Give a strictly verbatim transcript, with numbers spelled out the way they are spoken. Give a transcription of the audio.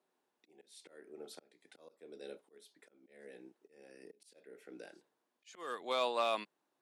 you know, start Unum Sancta Catholicum, and then, of course, become Marin, uh, et cetera from then? Sure. Well, um,